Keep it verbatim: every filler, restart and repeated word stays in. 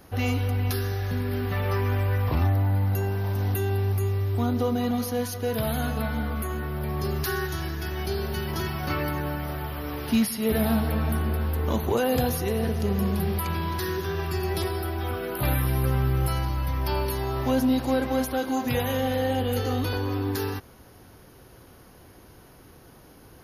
Cuando menos esperaba, quisiera no fuera cierto, pues mi cuerpo está cubierto